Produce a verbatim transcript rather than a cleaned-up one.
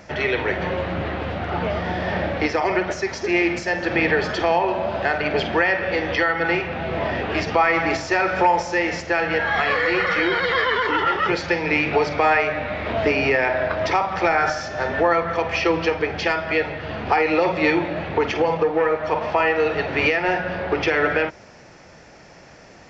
Limerick. He's one hundred sixty-eight centimeters tall and he was bred in Germany. He's by the Selle Francais stallion I Need You, who interestingly was by the uh, top class and World Cup show jumping champion I Love You, which won the World Cup final in Vienna, which I remember.